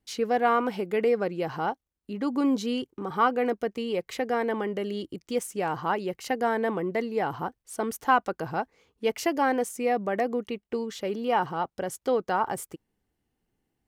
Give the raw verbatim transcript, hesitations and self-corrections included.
शिवराम हेगडेवर्यः इडुगुञ्जी महागणपति यक्षगानमण्डली इत्यस्याः यक्षगान मण्डल्याः संस्थापकः, यक्षगानस्य बडगुटिट्टु शैल्याः प्रस्तोता अस्ति।